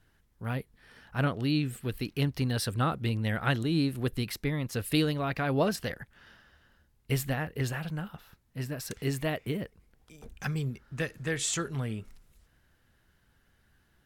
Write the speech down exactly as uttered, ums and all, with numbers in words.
right? I don't leave with the emptiness of not being there. I leave with the experience of feeling like I was there. Is that is that enough? Is that is that it? I mean, th- there's certainly